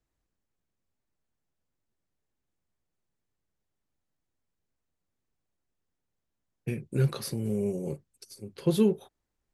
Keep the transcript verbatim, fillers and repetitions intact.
え、なんかその、その途上